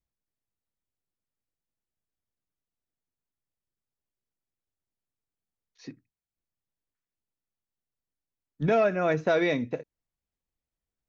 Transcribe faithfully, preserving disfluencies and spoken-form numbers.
Sí. No, no, está bien.